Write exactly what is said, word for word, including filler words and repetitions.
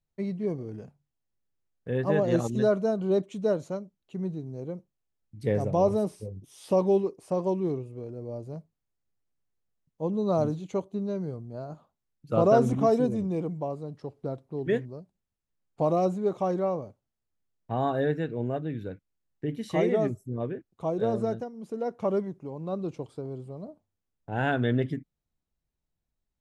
gidiyor böyle. Evet evet Ama ya anla eskilerden rapçi dersen kimi dinlerim? Ya Ceza var. bazen s- sagol sagoluyoruz böyle bazen. Onun harici çok dinlemiyorum ya. Zaten Farazi bilirsin Kayra yani. dinlerim bazen çok dertli Mi? olduğumda. Farazi ve Kayra var. Ha evet evet onlar da güzel. Peki şey ne Kayra diyorsun abi? Kayra Ee, zaten mesela Karabüklü. Ondan da çok severiz ona. ha memleket